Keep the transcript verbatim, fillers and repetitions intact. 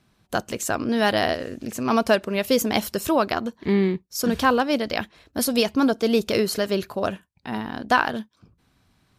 att liksom, nu är det liksom amatörpornografi som är efterfrågad. Mm. Så nu kallar vi det det. Men så vet man då att det är lika usla villkor eh, där.